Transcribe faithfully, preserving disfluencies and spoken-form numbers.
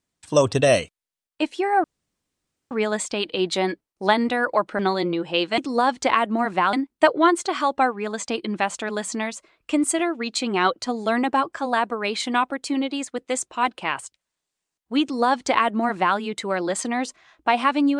Flow today. If you're a real estate agent, lender, or professional in New Haven, I'd love to add more value that wants to help our real estate investor listeners, consider reaching out to learn about collaboration opportunities with this podcast. We'd love to add more value to our listeners by having you